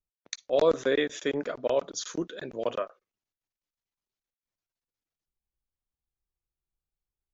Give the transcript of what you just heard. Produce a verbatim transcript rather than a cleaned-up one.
All they think about is food and water.